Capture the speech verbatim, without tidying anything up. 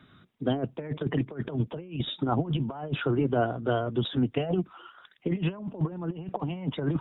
né, perto daquele portão três, na rua de baixo ali da, da, do cemitério, ele já é um problema ali recorrente. Ali